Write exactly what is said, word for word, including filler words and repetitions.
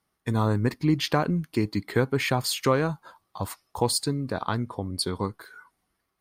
In allen Mitgliedstaaten geht die Körperschaftssteuer auf Kosten der Einkommen zurück.